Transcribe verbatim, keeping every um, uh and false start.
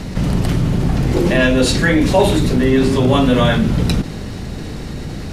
And the string closest to me is the one that I'm